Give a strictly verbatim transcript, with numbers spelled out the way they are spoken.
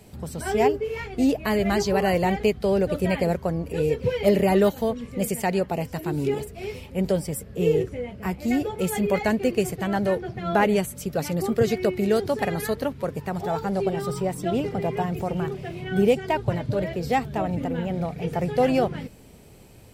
social y además llevar adelante todo lo que tiene que ver con eh, el realojo necesario para estas familias. Entonces, eh, aquí es importante que se están dando varias situaciones. Un proyecto piloto para nosotros porque estamos trabajando con la sociedad civil, contratada en forma directa, con actores que ya estaban interviniendo en territorio.